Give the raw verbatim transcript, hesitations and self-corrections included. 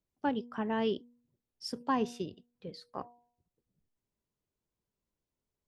ぱり辛い、スパイシーですか？